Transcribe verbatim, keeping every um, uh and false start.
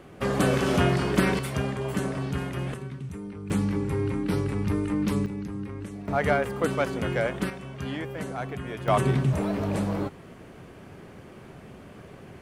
Hi guys, quick question, okay? Do you think I could be a jockey?